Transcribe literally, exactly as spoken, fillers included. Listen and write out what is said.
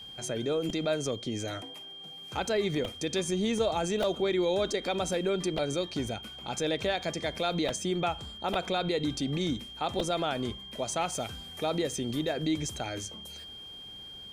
Saidon Tibanzokiza. Hata hivyo, tetesi hizo hazina ukweli wowote kama Saidon Tibanzokiza ataelekea katika klabu ya Simba ama klabu ya D T B hapo zamani. Kwa sasa klabu ya Singida Big Stars.